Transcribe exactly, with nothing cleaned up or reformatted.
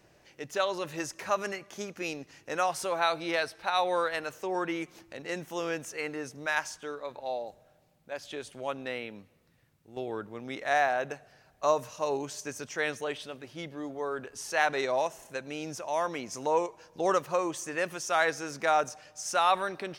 It tells of his covenant keeping and also how he has power and authority and influence and is master of all. That's just one name, Lord. When we add of hosts, it's a translation of the Hebrew word Sabaoth that means armies. Lord of hosts, it emphasizes God's sovereign control